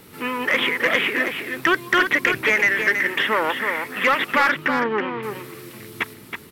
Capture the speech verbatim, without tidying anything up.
Tots, tots aquests gèneres de cançó jo els porto